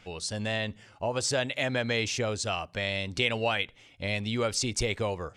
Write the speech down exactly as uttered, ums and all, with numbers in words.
And then all of a sudden M M A shows up and Dana White and the U F C take over.